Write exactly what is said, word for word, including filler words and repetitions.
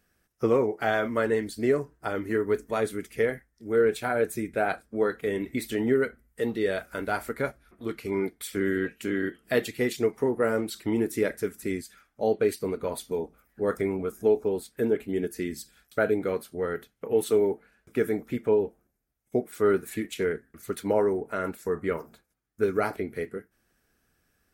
Hello, uh, my name's Neil. I'm here with Blytheswood Care. We're a charity that work in Eastern Europe, India and Africa, looking to do educational programs, community activities, all based on the gospel, working with locals in their communities, spreading God's word, but also giving people hope for the future, for tomorrow and for beyond. The wrapping paper